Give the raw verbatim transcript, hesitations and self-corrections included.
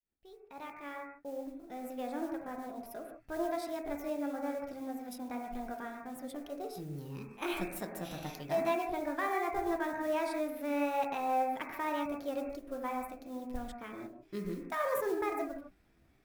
Raka u zwierząt, dokładnie u psów, ponieważ ja pracuję na modelu, który nazywa się danie pręgowane. Pan słyszał kiedyś? Nie. Co, co, co to takiego? Danie pręgowane na pewno pan kojarzy w, w akwariach, takie rybki pływają z takimi prążkami. Mhm. To one są bardzo